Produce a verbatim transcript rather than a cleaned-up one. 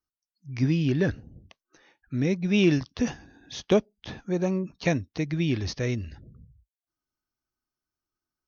Hvile. Vi hvilte støtt ved den kjente hvilestein.